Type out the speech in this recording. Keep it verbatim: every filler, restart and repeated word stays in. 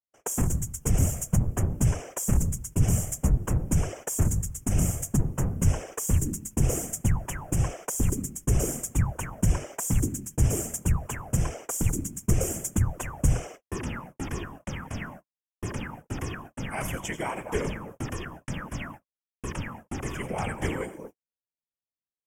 That's what you gotta do if you wanna do it.